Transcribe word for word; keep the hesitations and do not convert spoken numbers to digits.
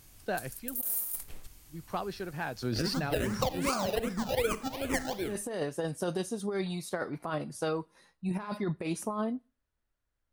that I feel like we probably should have had. So is this now? This is, and so this is where you start refining. So you have your baseline,